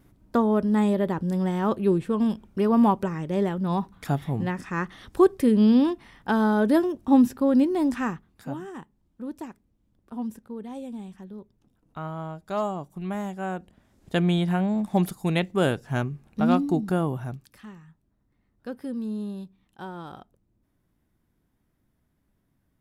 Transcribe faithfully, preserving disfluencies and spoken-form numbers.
โตในระดับหนึ่งแล้วอยู่ช่วงเรียกว่าม.ปลายได้แล้วเนาะครับผมนะคะพูดถึง เอ่อ เรื่องโฮมสคูลนิดนึงค่ะว่ารู้จักโฮมสคูลได้ยังไงคะลูกอ่าก็คุณแม่ก็จะมีทั้ง Homeschool Network ครับแล้วก็ Google ครับค่ะก็คือมีเอ่อ